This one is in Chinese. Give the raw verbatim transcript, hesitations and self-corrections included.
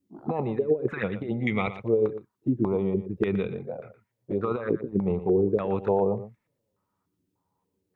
那你在外站有艳遇吗？除了机组人员之间的那个，比如说在在美国、在欧洲？